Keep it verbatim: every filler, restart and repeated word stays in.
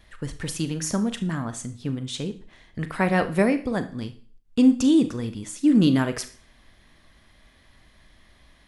with perceiving so much malice in human shape, and cried out very bluntly, "Indeed, ladies, you need not explain."